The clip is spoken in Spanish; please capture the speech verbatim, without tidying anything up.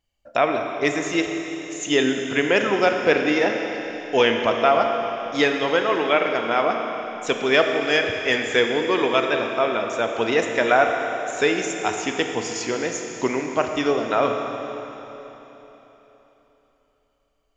tabla. Es decir, si el primer lugar perdía o empataba y el noveno lugar ganaba, se podía poner en segundo lugar de la tabla. O sea, podía escalar seis a siete posiciones con un partido ganado.